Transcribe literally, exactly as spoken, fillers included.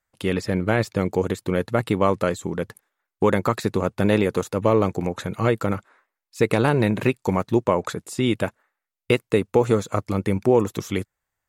kielisen väestöön kohdistuneet väkivaltaisuudet vuoden kaksituhattaneljätoista vallankumouksen aikana sekä lännen rikkomat lupaukset siitä, ettei Pohjois-Atlantin puolustusliitto